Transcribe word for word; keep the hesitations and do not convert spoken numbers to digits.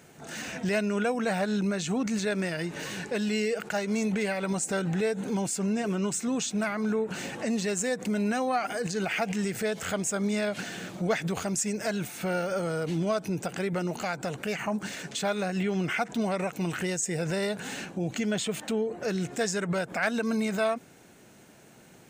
لأنه لولا هالمجهود الجماعي اللي قايمين به على مستوى البلاد ما وصلنا ما نوصلوش نعملوا إنجازات من نوع الحد اللي فات خمسمائة وواحد وخمسين ألف مواطن تقريبا وقع تلقيحهم. إن شاء الله اليوم نحطموا هالرقم القياسي هذايا، وكما شفتوا التجربة تعلم النظام.